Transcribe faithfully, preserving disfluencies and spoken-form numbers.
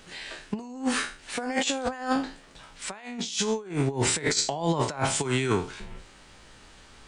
move furniture around, Feng Shui will fix all of that for you.